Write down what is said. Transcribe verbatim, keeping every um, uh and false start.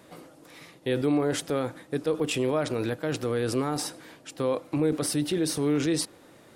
Я думаю, что это очень важно для каждого из нас, что мы посвятили свою жизнь